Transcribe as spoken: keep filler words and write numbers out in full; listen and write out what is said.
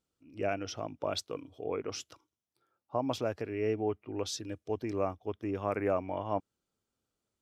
jäännöshampaiston hoidosta. Hammaslääkäri ei voi tulla sinne potilaan kotiin harjaamaan